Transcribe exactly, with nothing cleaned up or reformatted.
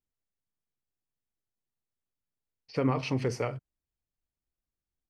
Ça marche, on fait ça.